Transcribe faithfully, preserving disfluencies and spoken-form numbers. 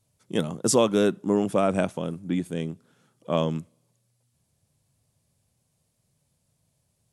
you know, it's all good. Maroon five, have fun, do your thing. Um,